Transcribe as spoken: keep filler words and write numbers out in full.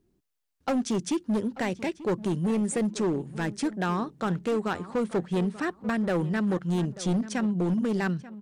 Ông chỉ trích những cải cách của kỷ nguyên dân chủ và trước đó còn kêu gọi khôi phục hiến pháp ban đầu năm một nghìn chín trăm bốn mươi lăm.